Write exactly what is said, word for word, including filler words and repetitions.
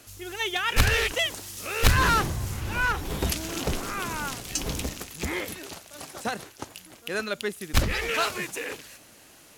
இவங்க யாரு? சார் எதனால பேசிட்டு